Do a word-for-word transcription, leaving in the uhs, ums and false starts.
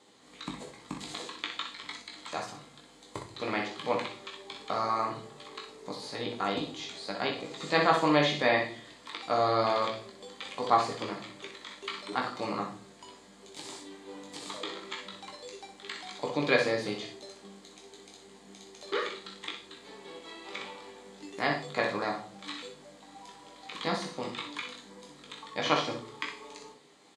Și asta. Punem aici. Bun. Uh, pot să sări aici. Să, aici. Putem transforma și pe uh, copac să punem. Dacă pun una. Oricum trebuie să ies aici. Ne? Care e problema? Puteam să pun. E așa știu.